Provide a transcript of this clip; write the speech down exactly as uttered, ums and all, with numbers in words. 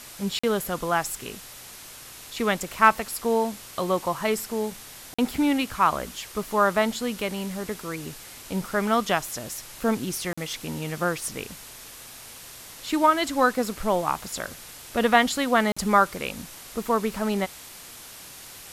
and Sheila Sobolewski. She went to Catholic school, a local high school, and community college before eventually getting her degree in criminal justice from Eastern Michigan University. She wanted to work as a parole officer, but eventually went into marketing before becoming a